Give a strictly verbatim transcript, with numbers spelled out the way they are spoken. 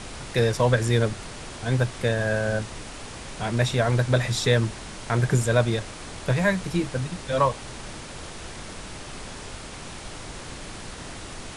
عندك صوابع زينب، عندك آه، ماشي، عندك بلح الشام، عندك الزلابية. ففي حاجات كتير، فدي اختيارات.